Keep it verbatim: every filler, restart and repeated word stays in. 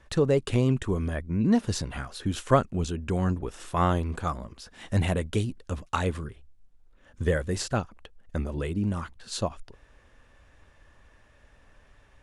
till they came to a magnificent house whose front was adorned with fine columns and had a gate of ivory. There they stopped, and the lady knocked softly.